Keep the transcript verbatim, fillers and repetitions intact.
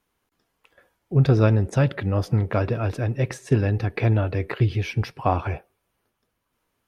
Unter seinen Zeitgenossen galt er als ein exzellenter Kenner der griechischen Sprache.